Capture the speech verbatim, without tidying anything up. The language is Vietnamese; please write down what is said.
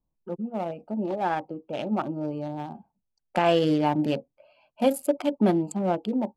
Đúng rồi, có nghĩa là tuổi trẻ mọi người, à, cày làm việc hết sức hết mình xong rồi kiếm một